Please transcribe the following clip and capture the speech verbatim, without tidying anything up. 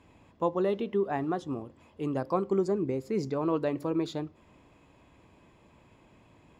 popularity too, and much more. In the conclusion, based on all the information